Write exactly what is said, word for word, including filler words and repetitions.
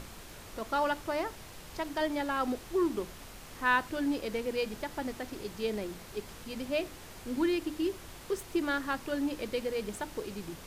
to Kaolack toya caggal ñalawma ɓulɗo ha tolni e degré ji capanɗe tati e jeenayyi e kikiɗe he guriki ki ustima ha tolni e degré ji sappo e ɗiɗi